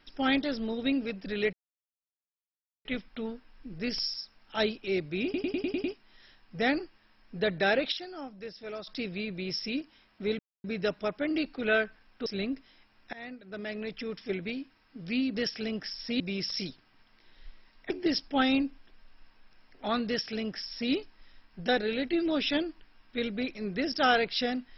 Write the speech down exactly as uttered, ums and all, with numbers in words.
This point is moving with relative to this I A B, then the direction of this velocity V B C will be the perpendicular to this link, and the magnitude will be V this link C B C. At this point on this link C, the relative motion will be in this direction